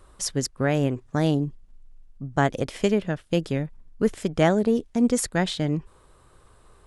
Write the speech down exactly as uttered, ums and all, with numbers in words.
This was gray and plain, but it fitted her figure with fidelity and discretion.